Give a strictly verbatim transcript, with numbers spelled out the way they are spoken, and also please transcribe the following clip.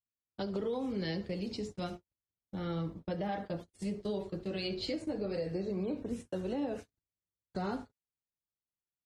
огромное количество э, подарков, цветов, которые я, честно говоря, даже не представляю, как